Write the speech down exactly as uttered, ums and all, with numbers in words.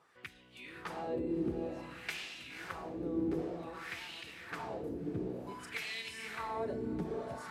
It's getting harder.